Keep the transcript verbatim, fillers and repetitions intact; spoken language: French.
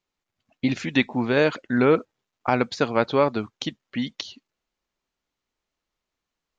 Il fut découvert le à l'observatoire de Kitt Peak.